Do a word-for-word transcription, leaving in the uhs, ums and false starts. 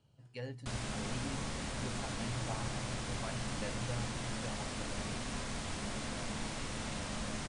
gelten Regeln für Vereinbarungen für beide Länder und für andere Länder.